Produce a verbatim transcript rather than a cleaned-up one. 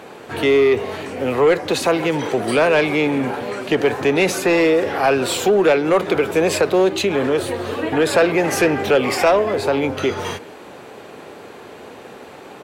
Que Roberto es alguien popular, alguien que pertenece al sur, al norte, pertenece a todo Chile, no es, no es alguien centralizado, es alguien que